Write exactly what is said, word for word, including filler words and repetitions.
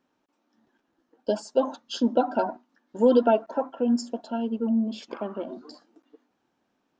Das Wort Chewbacca wurde bei Cochranes Verteidigung nicht erwähnt.